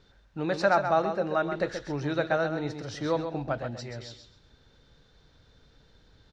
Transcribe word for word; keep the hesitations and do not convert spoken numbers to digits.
Només serà vàlid en l'àmbit exclusiu de cada administració amb competències.